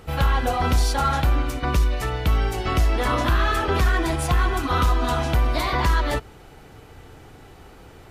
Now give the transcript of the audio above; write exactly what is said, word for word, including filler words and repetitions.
Follow the sun. Now I'm gonna tell my mama that I've been